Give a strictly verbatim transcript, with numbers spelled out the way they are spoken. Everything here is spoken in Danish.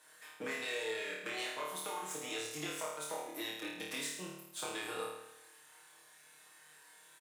Men, øh, men jeg kan godt forstå det, fordi altså, de der folk, der står ved, ved disken, som det hedder,